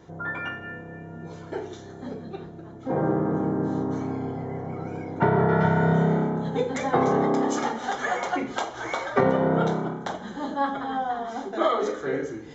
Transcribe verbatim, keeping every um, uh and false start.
That was crazy.